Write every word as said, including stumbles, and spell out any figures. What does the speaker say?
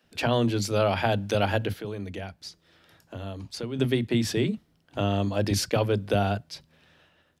challenges that I had that I had to fill in the gaps. Um, so with the V P C, um, I discovered that